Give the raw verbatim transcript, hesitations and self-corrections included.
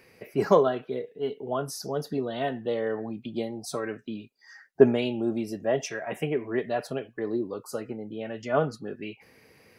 I feel like it, it once once we land there, we begin sort of the the main movie's adventure. I think it re- that's when it really looks like an Indiana Jones movie.